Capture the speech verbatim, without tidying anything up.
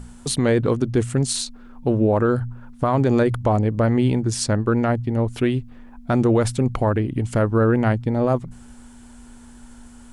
was made of the difference of water found in Lake Bonney by me in December nineteen oh three and the Western Party in February nineteen eleven.